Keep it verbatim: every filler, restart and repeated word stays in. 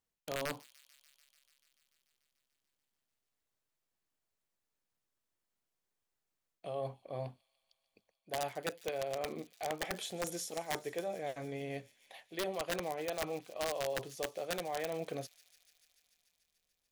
اه. اه. اه. ده حاجات آه، انا ما بحبش الناس دي الصراحه قد كده يعني. ليهم اغاني معينه ممكن اه اه بالظبط اغاني معينه ممكن.